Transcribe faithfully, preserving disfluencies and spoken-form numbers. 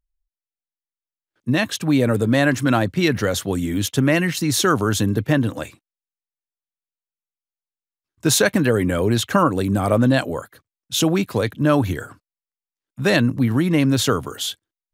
Next, we enter the management I P address we'll use to manage these servers independently. The secondary node is currently not on the network, so we click No here. Then we rename the servers.